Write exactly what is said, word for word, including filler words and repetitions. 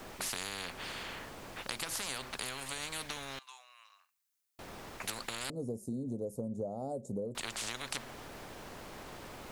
É que assim, eu, eu venho de um... De um, de um anos assim, direção de arte, daí eu, eu te digo que